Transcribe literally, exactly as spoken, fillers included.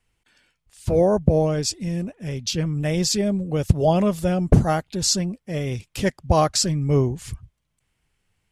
Four boys in a gymnasium with one of them practicing a kickboxing move.